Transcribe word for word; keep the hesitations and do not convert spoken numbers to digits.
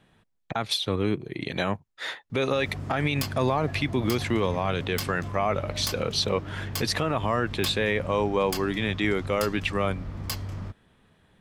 Absolutely, you know. But like, I mean, a lot of people go through a lot of different products though. So it's kind of hard to say, oh, well, we're gonna do a garbage run